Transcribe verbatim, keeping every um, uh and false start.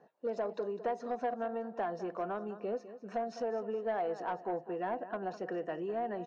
Les autoritats governamentals i econòmiques van ser obligades a cooperar amb la secretaria en això.